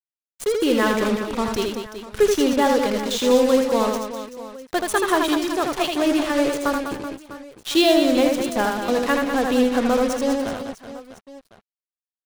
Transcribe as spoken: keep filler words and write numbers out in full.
Cynthia now joined the party, pretty and elegant as she always was, but somehow she did not take Lady Harriet's fancy. She only noticed her on account of her being her mother's daughter.